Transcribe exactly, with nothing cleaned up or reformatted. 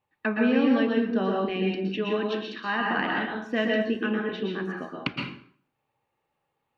A real local dog named George Tirebiter served as the unofficial mascot.